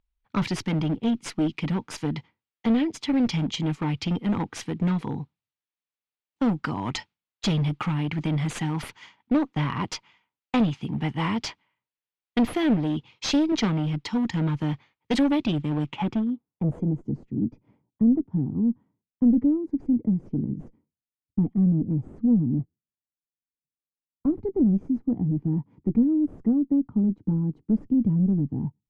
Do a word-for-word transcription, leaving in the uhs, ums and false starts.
after spending Eights Week at Oxford, announced her intention of writing an Oxford novel. "Oh God," Jane had cried within herself, "not that. Anything but that." And firmly she and Johnny had told her mother that already there were Keddy and Sinister Street, and The Pearl, and The Girls of Saint Ursula's, by Annie S. Swan. After the races were over, the girls sculled their college barge briskly down the river,